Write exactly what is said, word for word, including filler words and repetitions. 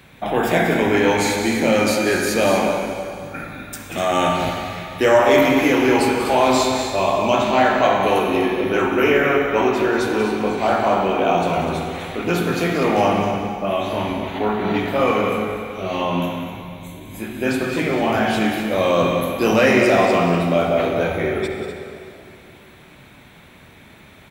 Protective alleles because it's uh, uh, there are A P P alleles that cause uh, a much higher probability. They're rare, deleterious alleles that cause higher probability of Alzheimer's. But this particular one, uh, from working Decode, um, th this particular one actually uh, delays Alzheimer's by about a decade or so.